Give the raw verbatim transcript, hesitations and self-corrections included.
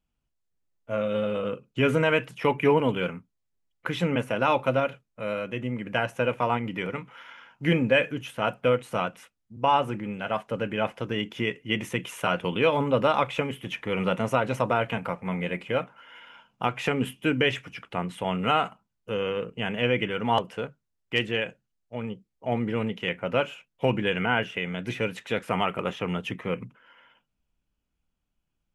Ee, yazın evet çok yoğun oluyorum. Kışın mesela o kadar e, dediğim gibi derslere falan gidiyorum. Günde üç saat, dört saat. Bazı günler haftada bir, haftada iki, yedi sekiz saat oluyor. Onda da akşamüstü çıkıyorum zaten. Sadece sabah erken kalkmam gerekiyor. Akşamüstü beş buçuktan sonra e, yani eve geliyorum altı. Gece on on bir on ikiye kadar hobilerime, her şeyime, dışarı çıkacaksam arkadaşlarımla çıkıyorum.